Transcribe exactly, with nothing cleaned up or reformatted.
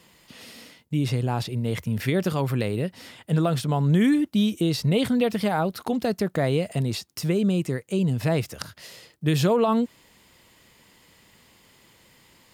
Die is helaas in negentien veertig overleden. En de langste man nu, die is negenendertig jaar oud, komt uit Turkije en is twee meter eenenvijftig. Dus zo lang